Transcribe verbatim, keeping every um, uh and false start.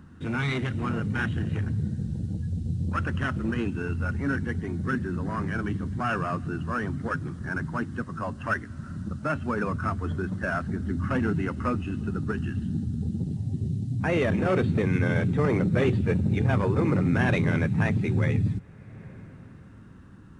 And I ain't hit one of the bastards yet. What the captain means is that interdicting bridges along enemy supply routes is very important and a quite difficult target. The best way to accomplish this task is to crater the approaches to the bridges. I uh, noticed in uh, touring the base that you have aluminum matting on the taxiways.